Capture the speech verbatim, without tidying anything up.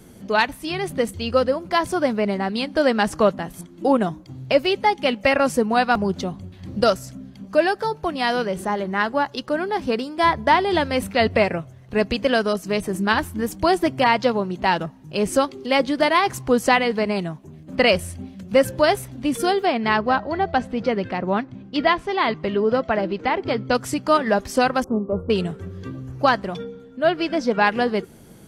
Actuar si eres testigo de un caso de envenenamiento de mascotas. uno. Evita que el perro se mueva mucho. dos. Coloca un puñado de sal en agua y con una jeringa dale la mezcla al perro. Repítelo dos veces más después de que haya vomitado. Eso le ayudará a expulsar el veneno. tres. Después, disuelve en agua una pastilla de carbón y dásela al peludo para evitar que el tóxico lo absorba su intestino. cuatro. No olvides llevarlo al veterinario.